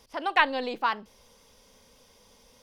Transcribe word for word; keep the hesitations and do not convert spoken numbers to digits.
ฉันต้องการเงินรีฟัน